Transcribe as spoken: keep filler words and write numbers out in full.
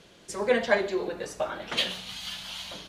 So we're going to try to do it with this bonnet here.